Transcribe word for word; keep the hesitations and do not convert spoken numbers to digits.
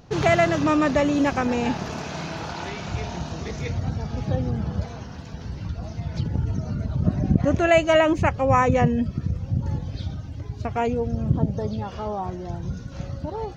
Kailan nagmamadali na kami. Tutulay ka lang sa kawayan. Saka yung hagdan niya kawayan. Tara.